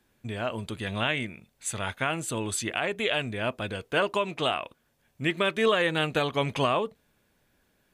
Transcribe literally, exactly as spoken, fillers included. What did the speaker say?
Ya, untuk yang lain, serahkan solusi I T Anda pada Telkom Cloud. Nikmati layanan Telkom Cloud